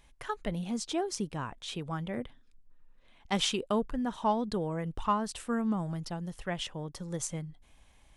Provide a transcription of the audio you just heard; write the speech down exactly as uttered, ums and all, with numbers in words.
company has Josie got, she wondered, as she opened the hall door and paused for a moment on the threshold to listen.